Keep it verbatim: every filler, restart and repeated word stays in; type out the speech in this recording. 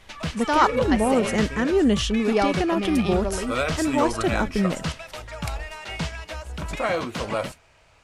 The cannon balls and ammunition were taken out in boats and hoisted up in net. Try over to the left.